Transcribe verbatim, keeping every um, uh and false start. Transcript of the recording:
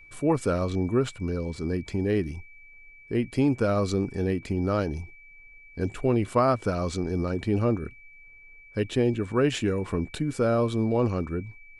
four thousand grist mills in eighteen eighty, eighteen thousand in eighteen ninety, and twenty-five thousand in nineteen hundred, a change of ratio from two thousand one hundred